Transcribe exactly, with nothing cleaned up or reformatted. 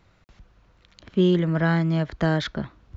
фильм ранняя пташка